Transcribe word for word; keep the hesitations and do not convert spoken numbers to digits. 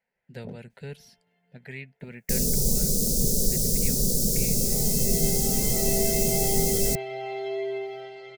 The workers agreed to return to work with few gains.